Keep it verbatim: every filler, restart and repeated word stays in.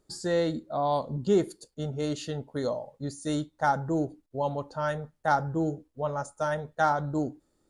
say uh, gift in Haitian Creole. You say cadeau one more time, cadeau one last time, cadeau.